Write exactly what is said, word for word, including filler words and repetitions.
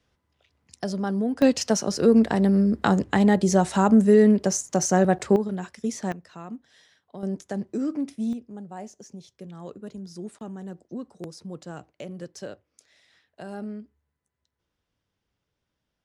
Also man munkelt, dass aus irgendeinem an einer dieser Farbenvillen, dass das Salvatore nach Griesheim kam und dann irgendwie, man weiß es nicht genau, über dem Sofa meiner Urgroßmutter endete. Ähm,